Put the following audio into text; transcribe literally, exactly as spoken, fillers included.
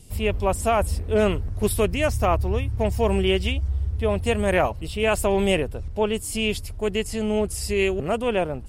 Fie plasați în custodia statului, conform legii, pe un termen real. Deci ei asta o merită. Polițiști, codeținuți, în al doilea rând,